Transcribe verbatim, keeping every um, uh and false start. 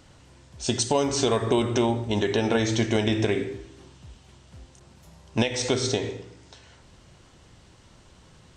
six point zero two two into ten raised to twenty-three. Next question.